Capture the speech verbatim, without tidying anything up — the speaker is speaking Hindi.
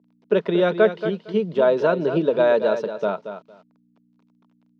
प्रक्रिया का ठीक ठीक जायजा नहीं लगाया जा सकता।